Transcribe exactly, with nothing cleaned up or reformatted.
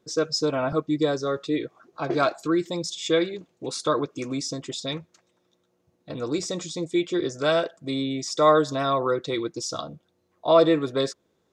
this episode, and I hope you guys are too. I've got three things to show you. We'll start with the least interesting. And the least interesting feature is that the stars now rotate with the sun. All I did was basically